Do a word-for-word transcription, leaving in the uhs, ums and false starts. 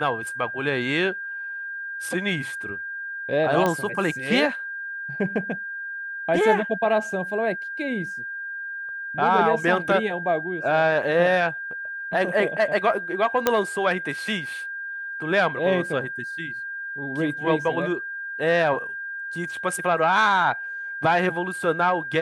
não, esse bagulho aí, sinistro. É, Aí nossa, lançou, eu vai falei, quê? ser. Aí você vê a Quê? comparação, fala, ué, que que é isso? Muda Ah, ali a aumenta. sombrinha, o bagulho só. É, é, é, é, é igual, igual quando lançou o R T X. Tu lembra quando É, lançou o então, R T X? o Que Ray o Tracing, né? bagulho. É, que tipo assim, falaram, ah, vai revolucionar o